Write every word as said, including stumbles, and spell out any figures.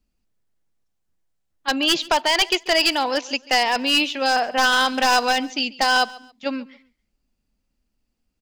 अमीश पता है ना किस तरह की नॉवेल्स लिखता है? अमीश व- राम रावण सीता, जो